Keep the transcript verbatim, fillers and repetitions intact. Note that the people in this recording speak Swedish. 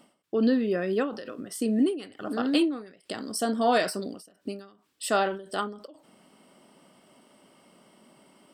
Och nu gör jag det då med simningen i alla fall. Mm. En gång i veckan. Och sen har jag som målsättning att köra lite annat också.